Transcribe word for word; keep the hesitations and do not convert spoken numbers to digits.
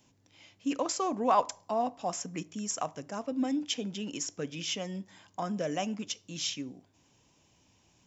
He also ruled out all possibilities of the government changing its position on the language issue